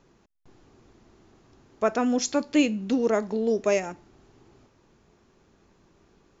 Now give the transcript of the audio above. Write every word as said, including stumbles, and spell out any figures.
потому что ты дура глупая